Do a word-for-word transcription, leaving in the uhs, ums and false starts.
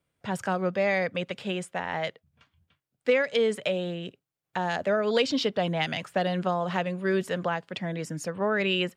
Pascal Robert made the case that there is a uh, there are relationship dynamics that involve having roots in Black fraternities and sororities